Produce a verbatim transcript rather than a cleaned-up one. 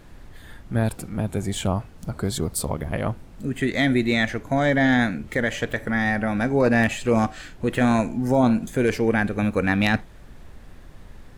mert, mert ez is a, a közjót szolgálja. Úgyhogy Nvidiások hajrá, keressetek rá erre a megoldásra, hogyha van fölös órátok, amikor nem ját,